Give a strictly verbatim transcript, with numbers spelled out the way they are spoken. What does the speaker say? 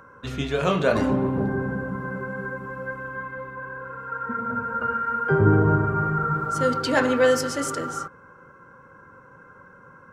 Feed you at home, Danny. So, do you have any brothers or sisters?